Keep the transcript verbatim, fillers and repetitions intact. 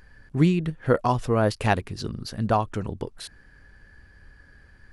Read her authorized catechisms and doctrinal books.